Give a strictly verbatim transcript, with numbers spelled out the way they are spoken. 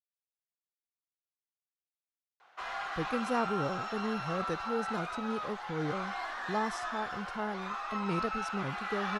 But Gonzaburo, when he heard that he was not to meet Okoyo, lost heart entirely and made up his mind to go home.